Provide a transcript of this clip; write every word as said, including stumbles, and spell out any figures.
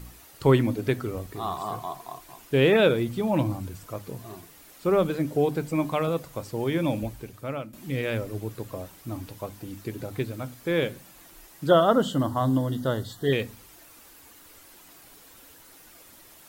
問いも出てくるわけですよ。あああああで エーアイ は生き物なんですかと、うん、それは別に鋼鉄の体とかそういうのを持ってるから エーアイ はロボットかなんとかって言ってるだけじゃなくて、じゃあある種の反応に対して